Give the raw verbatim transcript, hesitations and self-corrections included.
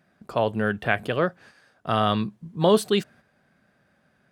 called Nerdtacular. Um, mostly